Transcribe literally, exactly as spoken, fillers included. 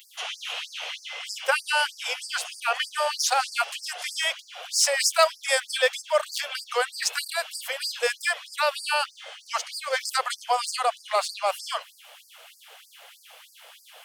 Está inmediatamente a la Pichitic. Se está hundiendo el equipo rojiblanco en esta red final de temporada. Pues creo que está preocupado ahora por la salvación.